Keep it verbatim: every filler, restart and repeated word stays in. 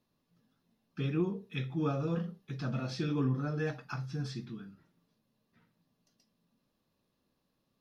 Peru, Ekuador eta Brasilgo lurraldeak hartzen zituen.